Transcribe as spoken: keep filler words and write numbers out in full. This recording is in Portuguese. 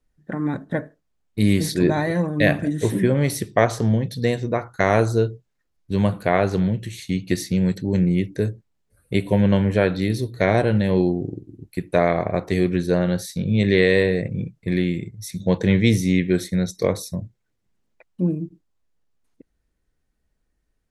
Pra, ma- pra Isso. perturbar ela, alguma É, coisa o assim? filme se passa muito dentro da casa, de uma casa muito chique, assim, muito bonita. E como o nome já diz, o cara, né, o, o que tá aterrorizando, assim, ele é, ele se encontra invisível, assim, na situação. Sim.